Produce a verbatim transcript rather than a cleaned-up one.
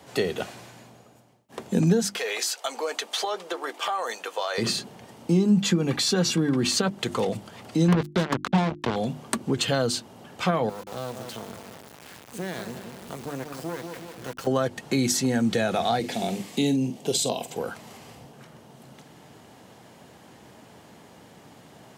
data. In this case, I'm going to plug the repowering device into an accessory receptacle in the center console, which has power all the time. Then I'm going to click the Collect A C M Data icon in the software.